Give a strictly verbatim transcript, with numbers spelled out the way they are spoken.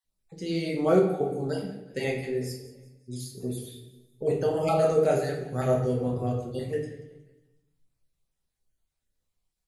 De molho coco, né? Tem aqueles. Os, os- ou então um ralador caseiro, um ralador manual também. né?